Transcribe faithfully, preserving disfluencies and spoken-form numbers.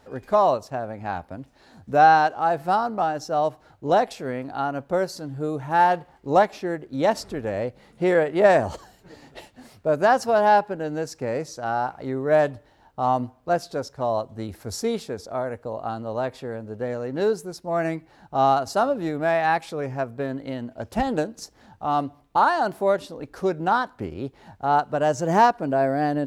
recall it's having happened, that I found myself lecturing on a person who had lectured yesterday here at Yale. But that's what happened in this case. Uh, you read, um, let's just call it the facetious article on the lecture in the Daily News this morning. Uh, some of you may actually have been in attendance. Um, I unfortunately could not be, uh, but as it happened, I ran into